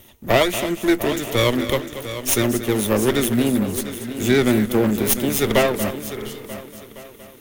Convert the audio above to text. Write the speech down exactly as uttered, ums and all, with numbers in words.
Baixa a amplitude térmica, sendo que os valores mínimos giram em torno dos quinze graus.